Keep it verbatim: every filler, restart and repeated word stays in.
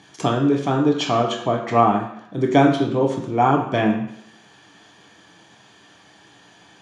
This time they found their charge quite dry, and the guns went off with a loud bang.